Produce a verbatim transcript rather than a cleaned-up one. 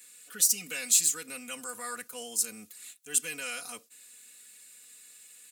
Christine Benz, she's written a number of articles, and there's been a, a